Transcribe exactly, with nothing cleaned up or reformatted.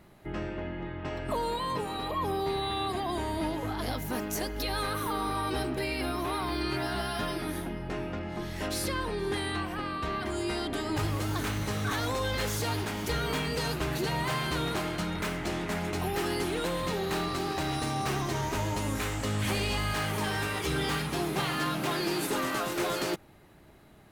Took you home and be a home run. Show me how you do. I wanna shut down the cloud with you. Hey, I heard you like the wild ones, wild ones.